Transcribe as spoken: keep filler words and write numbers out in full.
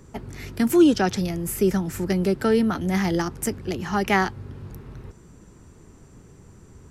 咁呼籲在場人士同附近嘅居民呢係立即離開㗎。